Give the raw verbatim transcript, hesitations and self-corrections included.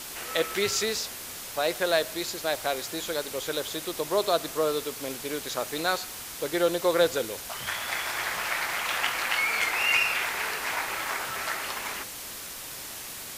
Επίσης, θα ήθελα επίσης να ευχαριστήσω για την προσέλευσή του τον πρώτο αντιπρόεδρο του Επιμελητηρίου της Αθήνας, τον κύριο Νίκο Γρέτζελο.